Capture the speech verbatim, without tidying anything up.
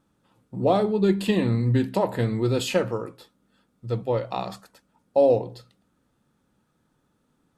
"Why would a king be talking with a shepherd?" the boy asked, awed.